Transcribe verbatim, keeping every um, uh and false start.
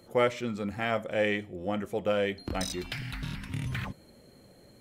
questions, and have a wonderful day. Thank you.